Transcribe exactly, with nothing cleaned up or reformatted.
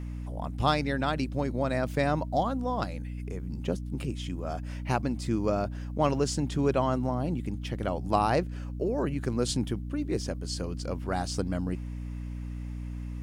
On Pioneer ninety point one F M, online, if, just in case you uh, happen to uh, want to listen to it online, you can check it out live, or you can listen to previous episodes of Wrestling Memory.